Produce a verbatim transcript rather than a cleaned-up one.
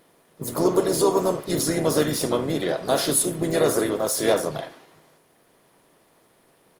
В глобализованном и взаимозависимом мире наши судьбы неразрывно связаны.